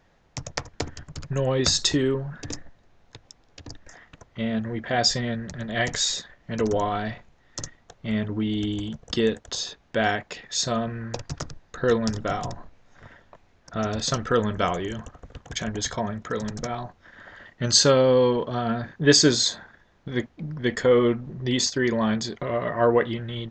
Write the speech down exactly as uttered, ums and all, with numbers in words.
noise two, and we pass in an X and a Y, and we get back some Perlin val, uh, some Perlin value, which I'm just calling Perlin val. And so uh, this is the the code. These three lines are, are what you need